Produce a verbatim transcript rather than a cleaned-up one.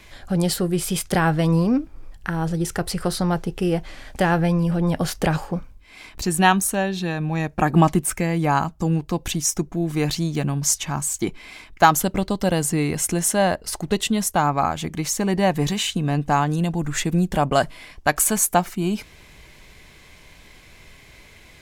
Hodně souvisí s trávením a z hlediska psychosomatiky je trávení hodně o strachu. Přiznám se, že moje pragmatické já tomuto přístupu věří jenom z části. Ptám se proto Terezy, jestli se skutečně stává, že když si lidé vyřeší mentální nebo duševní trable, tak se stav jejich